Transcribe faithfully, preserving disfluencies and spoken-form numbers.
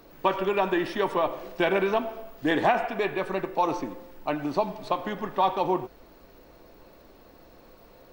particularly on the issue of uh, terrorism, there has to be a definite policy. And some, some people talk about